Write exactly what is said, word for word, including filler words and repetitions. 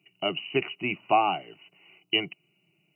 of sixty-five in